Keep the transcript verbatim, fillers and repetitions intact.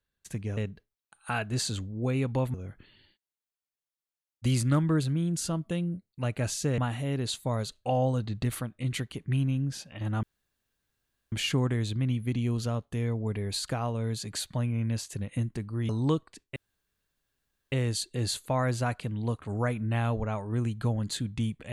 together. Ah, this is way above. These numbers mean something. Like I said, in my head as far as all of the different intricate meanings, and I'm, I'm sure there's many videos out there where there's scholars explaining this to the nth degree. I looked as as far as I can look right now without really going too deep